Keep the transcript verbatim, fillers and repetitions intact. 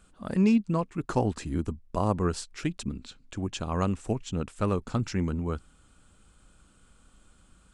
I need not recall to you the barbarous treatment to which our unfortunate fellow countrymen were